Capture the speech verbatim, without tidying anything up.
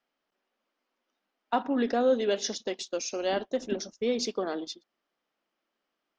Ha publicado diversos textos sobre arte, filosofía y psicoanálisis.